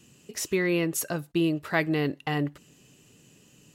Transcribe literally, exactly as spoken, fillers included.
experience of being pregnant and